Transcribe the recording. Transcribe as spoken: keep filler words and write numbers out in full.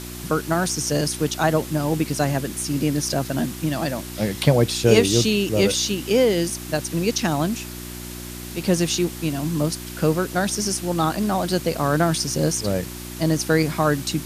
Bert Narcissist, which I don't know because I haven't seen any of this stuff, and I'm, you know, I don't. I can't wait to show if you. If she, if it. she is, that's going to be a challenge, because if she, you know, most covert narcissists will not acknowledge that they are a narcissist, right? And it's very hard to